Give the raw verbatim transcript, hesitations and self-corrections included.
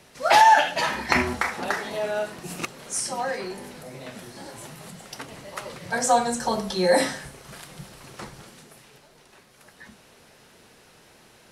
Sorry. Our song is called Gear.